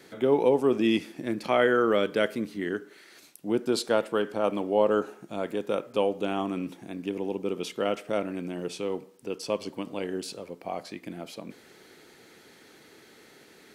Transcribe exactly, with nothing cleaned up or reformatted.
Go over the entire uh, decking here with this Scotch-Brite pad in the water, uh, get that dulled down and, and give it a little bit of a scratch pattern in there so that subsequent layers of epoxy can have some.